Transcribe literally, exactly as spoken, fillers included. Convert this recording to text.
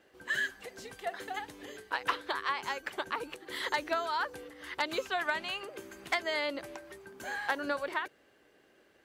Did you get that? I, I, I, I, I go up and you start running and then I don't know what happened.